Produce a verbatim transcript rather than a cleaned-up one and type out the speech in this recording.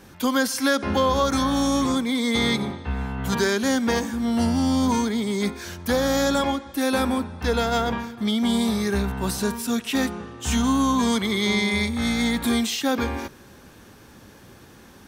تو مثل بارونی تو دل مهمونی، دلم و دلم و دلم میمیره واسه تو که جونی. تو این شب